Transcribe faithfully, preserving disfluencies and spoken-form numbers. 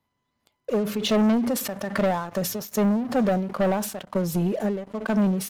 È ufficialmente stata creata e sostenuta da Nicolas Sarkozy, all'epoca ministro